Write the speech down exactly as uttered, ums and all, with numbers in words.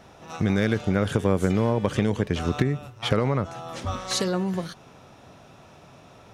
מנהלת מנהל חברה ונוער בחינוך ההתיישבותי. שלום ענת. שלום וברכה.